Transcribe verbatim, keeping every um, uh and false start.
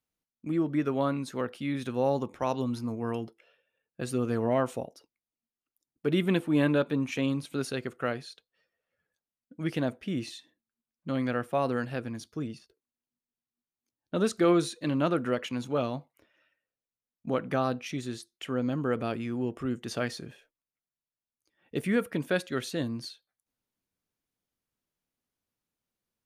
We will be the ones who are accused of all the problems in the world as though they were our fault. But even if we end up in chains for the sake of Christ, we can have peace, knowing that our Father in heaven is pleased. Now this goes in another direction as well. What God chooses to remember about you will prove decisive. If you have confessed your sins,